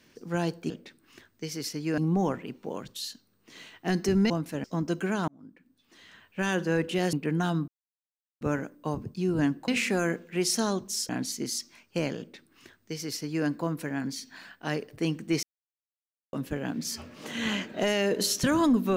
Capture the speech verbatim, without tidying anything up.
writing. This is doing more reports. And to make conference on the ground, rather just the number of U N measure results conferences held. This is a U N conference. I think this conference. Uh, strong